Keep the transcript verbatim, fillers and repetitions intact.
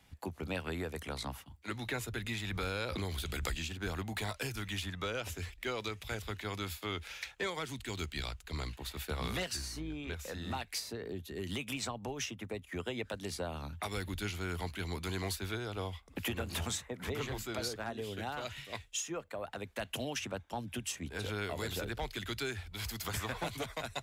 couple merveilleux avec leurs enfants. Le bouquin s'appelle Guy Gilbert. Non, il ne s'appelle pas Guy Gilbert. Le bouquin est de Guy Gilbert. C'est Cœur de prêtre, cœur de feu. Et on rajoute Cœur de pirate quand même pour se faire... Euh, Merci, Merci Max. L'église embauche, si tu peux être curé, il n'y a pas de lézard. Hein. Ah bah écoutez, je vais remplir, donner mon C V alors. Tu donnes ton C V, je, je passerai à Léonard. Sûr qu'avec ta tronche, il va te prendre tout de suite. Je, ah, ouais, ça dépend de quel côté, de toute façon.